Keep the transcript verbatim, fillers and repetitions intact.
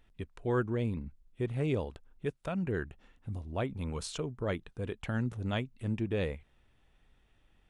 It poured rain, it hailed, it thundered, and the lightning was so bright that it turned the night into day.